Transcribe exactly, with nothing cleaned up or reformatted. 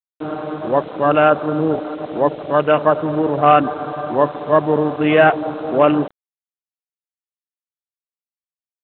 والصلاة نور، والصدقة برهان، والصبر ضياء،